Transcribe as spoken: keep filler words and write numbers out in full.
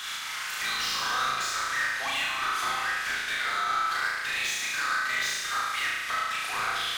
También muy en una fauna que tenga características d'aquest ambient particulars.